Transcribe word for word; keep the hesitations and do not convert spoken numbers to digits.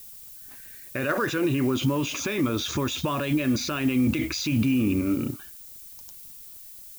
At Everton, he was most famous for spotting and signing Dixie Dean.